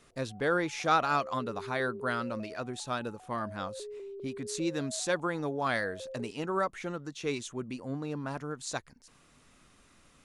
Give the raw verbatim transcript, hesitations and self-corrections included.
As Barry shot out onto the higher ground on the other side of the farmhouse, he could see them severing the wires, and the interruption of the chase would be only a matter of seconds.